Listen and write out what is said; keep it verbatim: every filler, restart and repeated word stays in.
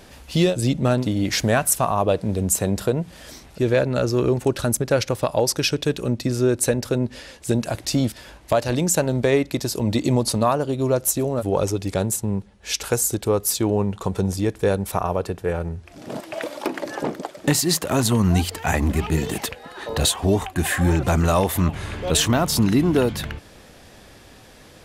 Hier sieht man die schmerzverarbeitenden Zentren. Hier werden also irgendwo Transmitterstoffe ausgeschüttet und diese Zentren sind aktiv. Weiter links dann im Bild geht es um die emotionale Regulation, wo also die ganzen Stresssituationen kompensiert werden, verarbeitet werden. Es ist also nicht eingebildet. Das Hochgefühl beim Laufen, das Schmerzen lindert,